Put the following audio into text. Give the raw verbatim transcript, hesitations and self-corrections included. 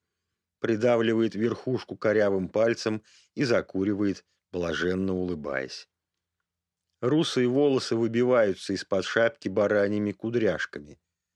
Придавливает верхушку корявым пальцем и закуривает, блаженно улыбаясь. Русые волосы выбиваются из-под шапки бараньими кудряшками.